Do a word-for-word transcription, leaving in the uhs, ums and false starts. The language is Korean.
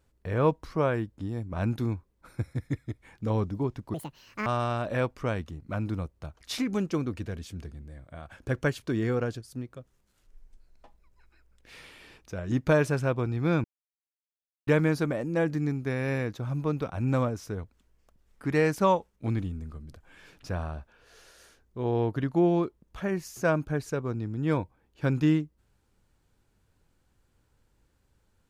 에어프라이기에 만두 넣어두고 듣고 아 에어프라이기 만두 넣었다. 칠 분 정도 기다리시면 되겠네요. 아, 백팔십 도 예열하셨습니까? 자, 이팔사사 번님은 일하면서 맨날 듣는데 저 한 번도 안 나왔어요. 그래서 오늘이 있는 겁니다. 자, 어, 그리고 팔삼팔사 번님은요. 현디